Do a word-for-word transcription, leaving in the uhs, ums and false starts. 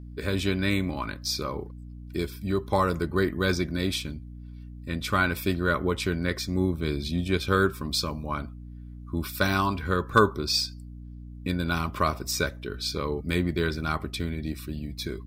it has your name on it. So if you're part of the Great Resignation and trying to figure out what your next move is, you just heard from someone who found her purpose in the nonprofit sector. So maybe there's an opportunity for you too.